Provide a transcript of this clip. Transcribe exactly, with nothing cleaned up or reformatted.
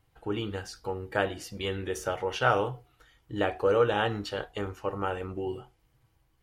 Masculinas con cáliz bien desarrollado, la corola ancha en forma de embudo.